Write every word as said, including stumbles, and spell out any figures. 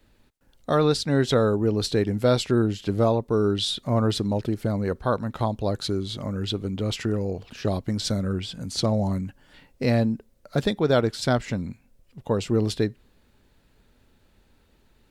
Our listeners are real estate investors, developers, owners of multifamily apartment complexes, owners of industrial shopping centers, and so on. And I think without exception, of course, real estate